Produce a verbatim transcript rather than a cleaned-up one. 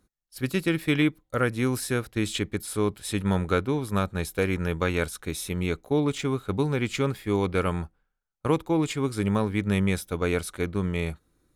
Святитель Филипп родился в тысяча пятьсот седьмом году в знатной старинной боярской семье Колычевых и был наречен Федором. Род Колычевых занимал видное место в Боярской думе